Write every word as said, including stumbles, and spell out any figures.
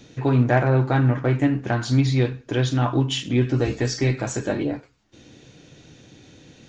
indarra daukan norbaiten transmisio tresna huts bihurtu daitezke kazetariak.